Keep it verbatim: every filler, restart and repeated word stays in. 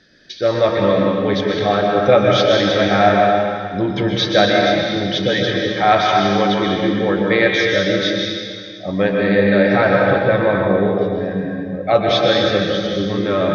So I'm not going to waste my time with other studies I have, Lutheran studies, doing studies with the pastor who wants me to do more advanced studies, um, and, and I had to put them on hold, and other studies I was doing, uh,